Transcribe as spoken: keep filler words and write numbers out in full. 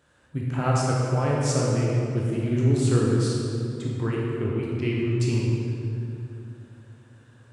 We passed a quiet Sunday with the usual service to break the weekday routine.